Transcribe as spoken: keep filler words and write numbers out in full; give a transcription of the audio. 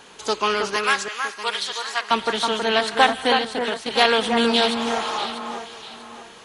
con los demás, por eso se sacan presos de las cárceles, se persigue a los niños